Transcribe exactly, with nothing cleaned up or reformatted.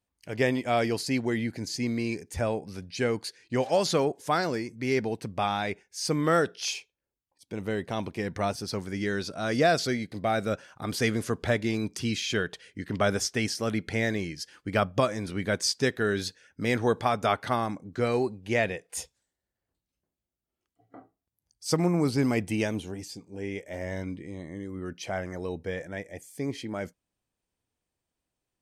Again, uh, you'll see where you can see me tell the jokes. You'll also finally be able to buy some merch. It's been a very complicated process over the years. Uh, yeah, so you can buy the I'm Saving for Pegging t-shirt. You can buy the Stay Slutty panties. We got buttons. We got stickers. man whore pod dot com. Go get it. Someone was in my D Ms recently, and, and we were chatting a little bit, and I, I think she might have